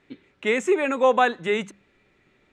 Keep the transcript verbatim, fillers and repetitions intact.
K C Venugopal ജയിച്ച